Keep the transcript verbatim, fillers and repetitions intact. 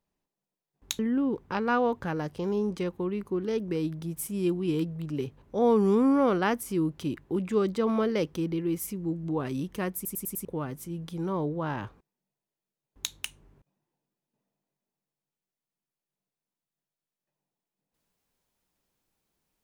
Màálù aláwọ̀ kàlàkíní ń jẹ koríko lẹ́gbẹ̀ẹ́ igi tí ewé ẹ̀ gbilẹ̀. Oòrùn ń ràn láti òkè, ojú ọjọ́ mọ́lẹ̀ kedere sí gbogbo àyíká tí koríko àti igi náà wà.